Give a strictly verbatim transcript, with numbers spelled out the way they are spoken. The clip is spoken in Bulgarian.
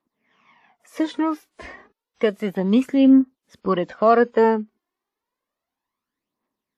Всъщност, като се замислим, според хората,